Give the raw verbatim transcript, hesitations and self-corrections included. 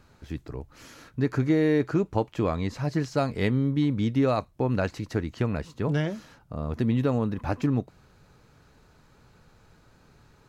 수 있도록. 근데 그게 그 법 조항이 사실상 엠비 미디어 악법 날치기 처리 기억나시죠? 네. 어, 그때 민주당 의원들이 밧줄 묶고